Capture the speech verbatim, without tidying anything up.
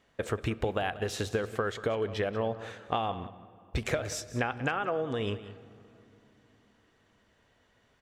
for people that this is their first go in general, um, because not not only